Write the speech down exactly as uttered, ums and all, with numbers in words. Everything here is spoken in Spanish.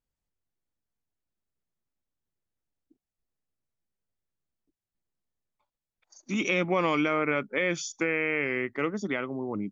Sí, eh, bueno, la verdad, este, creo que sería algo muy bonito.